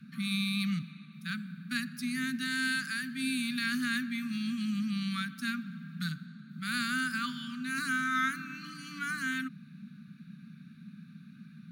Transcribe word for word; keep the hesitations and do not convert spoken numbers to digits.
تبت يدا أبي لهب وتب ما أغنى عنه